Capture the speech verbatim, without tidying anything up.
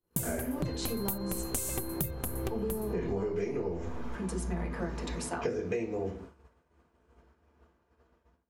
I know that she loves a will. It will be no. Princess Mary corrected herself. Because it be no.